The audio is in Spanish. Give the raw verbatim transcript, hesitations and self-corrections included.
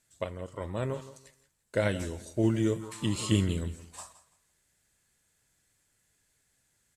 Hispano Romano, Cayo Julio Higinio.